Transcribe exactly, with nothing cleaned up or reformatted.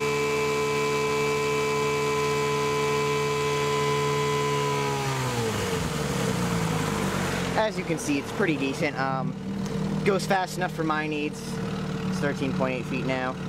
As you can see, it's pretty decent. Um, goes fast enough for my needs. It's thirteen point eight feet now.